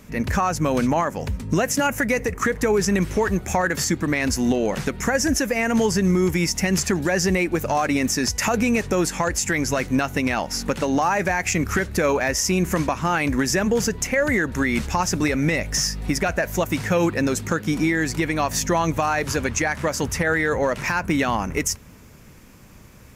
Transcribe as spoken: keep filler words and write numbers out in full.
and Cosmo in Marvel. Let's not forget that Krypto is an important part of Superman's lore. The presence of animals in movies tends to resonate with audiences, tugging at those heartstrings like nothing else. But the live-action Krypto, as seen from behind, resembles a terrier breed, possibly a mix. He's got that fluffy coat and those perky ears, giving off strong vibes of a Jack Russell Terrier or a Papillon. It's